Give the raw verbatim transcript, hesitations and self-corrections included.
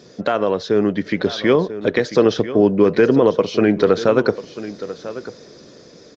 Dada la seva notificació, aquesta no s'ha pogut dur a terme a la persona interessada que